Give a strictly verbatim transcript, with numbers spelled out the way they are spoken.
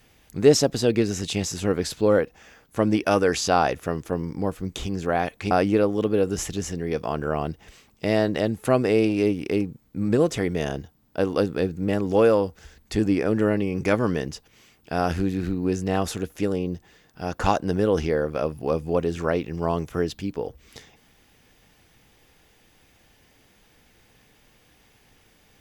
This episode gives us a chance to sort of explore it from the other side, from from more from King's Rat. Uh, you get a little bit of the citizenry of Onderon, and and from a, a, a military man, a, a man loyal to the Onderonian government, uh, who who is now sort of feeling uh, caught in the middle here of, of of what is right and wrong for his people.